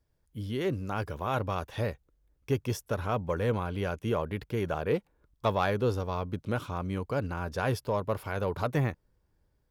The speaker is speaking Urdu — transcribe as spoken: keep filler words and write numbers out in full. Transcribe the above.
یہ ناگوار بات ہے کہ کس طرح بڑے مالیاتی آڈٹ کے ادارے قواعد و ضوابط میں خامیوں کا ناجائز طور پر فائدہ اٹھاتے ہیں۔